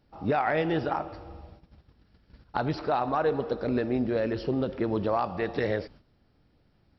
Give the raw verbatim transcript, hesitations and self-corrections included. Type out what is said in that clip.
या ऐन ज़ात। अब इसका हमारे मुतकल्लिमीन जो अहले सुन्नत के वो जवाब देते हैं